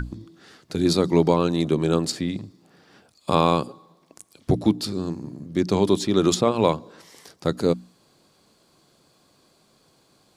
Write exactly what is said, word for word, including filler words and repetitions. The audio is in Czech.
tedy za globální dominancí. A pokud by tohoto cíle dosáhla, tak